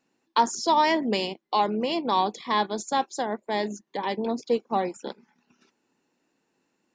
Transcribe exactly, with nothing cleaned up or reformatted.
A soil may or may not have a subsurface diagnostic horizon.